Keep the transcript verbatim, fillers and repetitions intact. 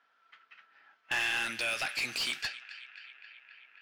and uh, that can keep